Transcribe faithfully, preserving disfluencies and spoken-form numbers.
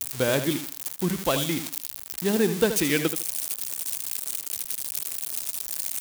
ബാഗിൽ ഒരു പല്ലി. ഞാൻ എന്താ ചെയ്യേണ്ടത്?